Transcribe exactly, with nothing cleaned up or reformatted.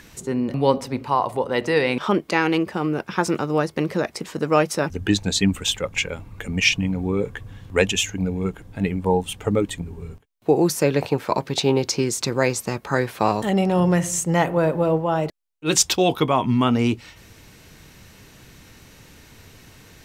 and want to be part of what they're doing. Hunt down income that hasn't otherwise been collected for the writer. The business infrastructure, commissioning a work, registering the work, and it involves promoting the work. We're also looking for opportunities to raise their profile. An enormous network worldwide. Let's talk about money